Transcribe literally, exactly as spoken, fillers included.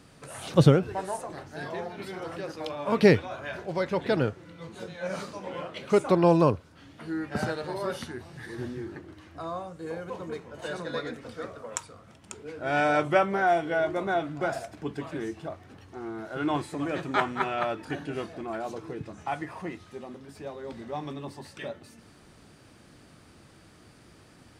Vad sa du? Okej, okay. Och vad är klockan nu? sjutton noll noll. Hur beställer man sushi? Ja, det är väl inte om det jag ska lägga ut på Twitter bara också. Uh, vem, är, vem är bäst på teknik här? Uh, är det någon som vet hur man uh, trycker upp den här jävla skiten? Nej, vi skiter i den, det blir så jävla jobbigt. Vi använder någon som stress.